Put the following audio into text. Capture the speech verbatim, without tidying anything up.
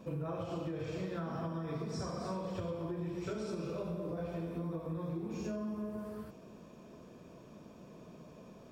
dalsze objaśnienia Pana Jezusa, co chciał powiedzieć przez to, że On był właśnie nogi uczniom.